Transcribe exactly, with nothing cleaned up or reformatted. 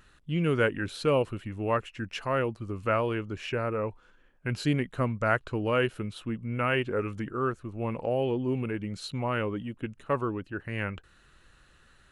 You know that yourself if you've watched your child through the valley of the shadow and seen it come back to life and sweep night out of the earth with one all-illuminating smile that you could cover with your hand.